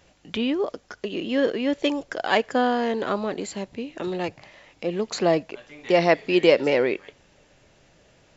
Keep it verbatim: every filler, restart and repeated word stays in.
Do you you you you think Aika and Ahmad is happy? I mean, like, it looks like they're happy they're married.